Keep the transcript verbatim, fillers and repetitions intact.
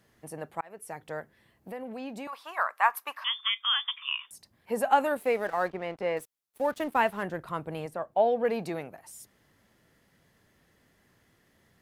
in the private sector than we do here. That's because his other favorite argument is Fortune five hundred companies are already doing this.